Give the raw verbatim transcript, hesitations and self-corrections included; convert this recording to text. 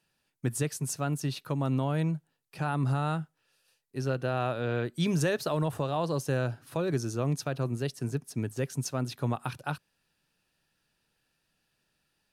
mit sechsundzwanzig Komma neun Kilometer pro Stunde ist er da äh, ihm selbst auch noch voraus aus der Folgesaison zweitausendsechzehn siebzehn mit sechsundzwanzig Komma achtundachtzig.